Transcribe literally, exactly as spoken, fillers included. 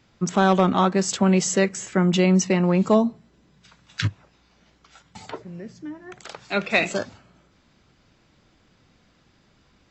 filed on August twenty-sixth from James Van Winkle. In this matter? Okay. That's it.